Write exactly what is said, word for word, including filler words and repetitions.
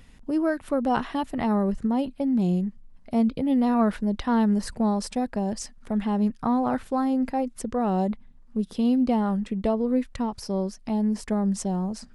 We worked for about half an hour with might and main, and in an hour from the time the squall struck us, from having all our flying kites abroad, we came down to double reefed topsails and the storm sails.